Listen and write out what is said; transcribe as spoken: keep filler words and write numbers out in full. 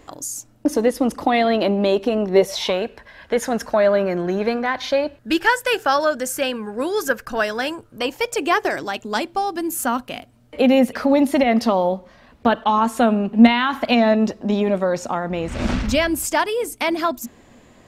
So this one's coiling and making this shape. This one's coiling and leaving that shape. Because they follow the same rules of coiling, they fit together like light bulb and socket. It is coincidental, but awesome. Math and the universe are amazing. Jan studies and helps